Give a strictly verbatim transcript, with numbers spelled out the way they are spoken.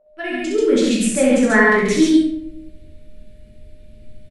But I do wish you'd stay till after tea.